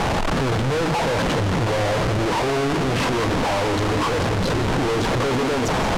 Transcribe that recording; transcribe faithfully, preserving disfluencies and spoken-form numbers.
There is no question that the whole issue of the powers of the presidency was presidential.